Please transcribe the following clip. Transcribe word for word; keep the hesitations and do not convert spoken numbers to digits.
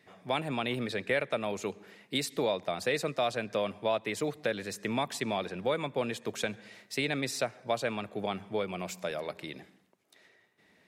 Vanhemman ihmisen kertanousu istualtaan seisonta-asentoon vaatii suhteellisesti maksimaalisen voimanponnistuksen siinä missä vasemman kuvan voimanostajallakin.